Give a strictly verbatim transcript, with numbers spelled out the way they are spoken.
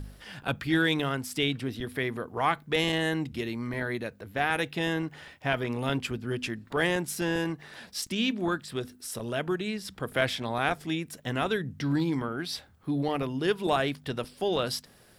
appearing on stage with your favorite rock band, getting married at the Vatican, having lunch with Richard Branson. Steve works with celebrities, professional athletes, and other dreamers who want to live life to the fullest